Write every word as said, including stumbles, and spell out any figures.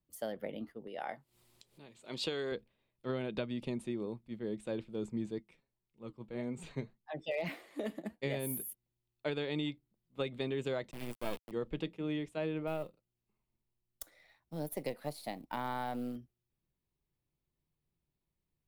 celebrating who we are. Nice. I'm sure everyone at W K N C will be very excited for those music local bands. I'm sure. And yes. Are there any like vendors or activities that you're particularly excited about? Well, that's a good question. Um,